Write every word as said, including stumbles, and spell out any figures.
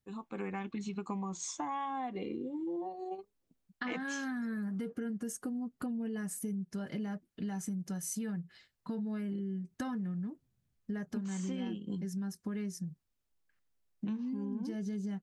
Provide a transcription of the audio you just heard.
Dijo, pero era al principio como Sare. Ah, de pronto es como, como la, acentua- la, la acentuación, como el tono, ¿no? La tonalidad, Sí. es más por eso. Mm, Ujú. ya, ya, ya.